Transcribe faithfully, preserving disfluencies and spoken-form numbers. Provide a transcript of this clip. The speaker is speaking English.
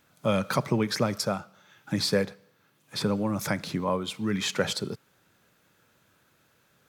Uh, a couple of weeks later, and he said, he said, I want to thank you. I was really stressed at the